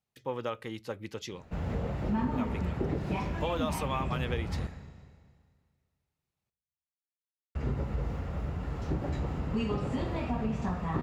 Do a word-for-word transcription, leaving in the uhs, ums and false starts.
povedal, keď to tak vytočilo. Napríklad. Povedal som vám a neveríte. We will soon make a restart.